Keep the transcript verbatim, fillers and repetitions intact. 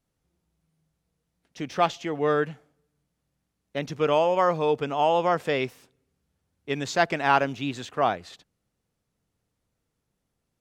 to trust your word and to put all of our hope and all of our faith in the second Adam, Jesus Christ.